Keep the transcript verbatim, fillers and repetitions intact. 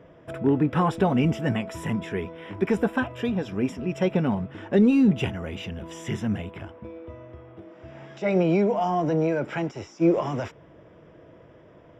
will be passed on into the next century because the factory has recently taken on a new generation of scissor maker. Jamie, you are the new apprentice. You are the